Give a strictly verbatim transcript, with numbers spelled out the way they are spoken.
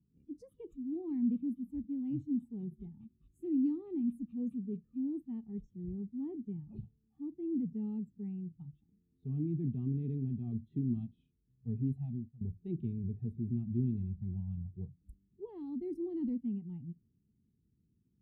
It just gets warm because the circulation slows down. So yawning supposedly cools that arterial blood down, helping the dog's brain function. So I'm either dominating my dog too much, or he's having trouble thinking because he's not doing anything while I'm at work. Well, there's one other thing it might mean.